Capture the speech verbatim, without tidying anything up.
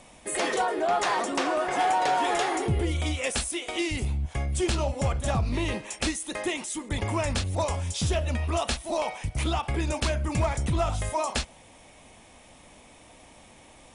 Say your love I do it. B E S C E, do you know what I mean? It's the things we've been grinding for, shedding blood for, clapping and waving white gloves for.